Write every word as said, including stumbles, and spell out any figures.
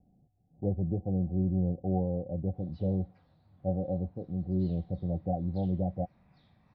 with a different ingredient or a different dose of a, of a certain ingredient or something like that. You've only got that